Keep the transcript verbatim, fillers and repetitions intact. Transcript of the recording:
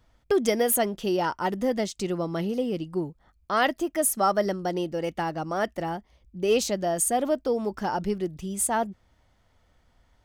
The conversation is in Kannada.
ಒಟ್ಟು ಜನಸಂಖ್ಯೆಯ ಅರ್ಧದಷ್ಟಿರುವ ಮಹಿಳೆಯರಿಗೂ ಆರ್ಥಿಕ ಸ್ವಾವಲಂಬನೆ ದೊರೆತಾಗ ಮಾತ್ರ ದೇಶದ ಸರ್ವತೋಮುಖ ಅಭಿವೃದ್ಧಿ ಸಾಧ್ಯ.